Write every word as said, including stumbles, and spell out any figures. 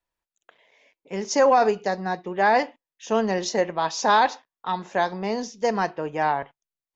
El seu hàbitat natural són els herbassars amb fragments de matollar.